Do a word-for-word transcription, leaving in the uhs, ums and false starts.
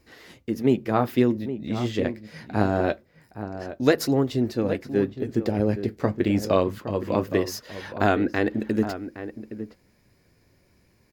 It's me, Garfield Zizek. Uh, Uh, let's launch into like the into the dialectic the, properties, the dialectic of, properties of, of this, of, of, of um, this. and the. Um, and the